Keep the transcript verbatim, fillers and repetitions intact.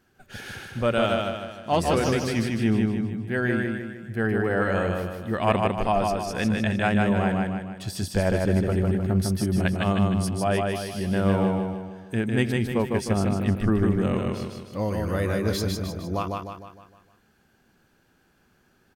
But uh, also, also it makes you, you very, very aware of your audible pauses. And, and, and I know I'm just as bad as anybody when it comes to my ums, like, you know. It makes me focus on improving those. Oh, you're right. I listen a lot.